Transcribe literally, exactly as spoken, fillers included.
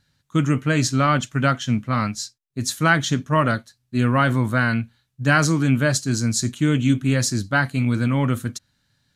could replace large production plants. Its flagship product, the Arrival van, dazzled investors and secured U P S's backing with an order for